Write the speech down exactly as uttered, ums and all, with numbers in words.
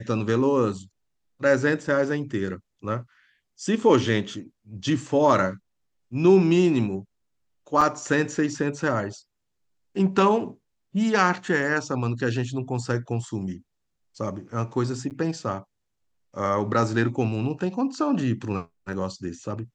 Caetano Veloso, trezentos reais a inteira, né? Se for gente de fora, no mínimo quatrocentos, seiscentos reais. Então, que arte é essa, mano, que a gente não consegue consumir, sabe? É uma coisa a se pensar. Ah, o brasileiro comum não tem condição de ir para um negócio desse, sabe?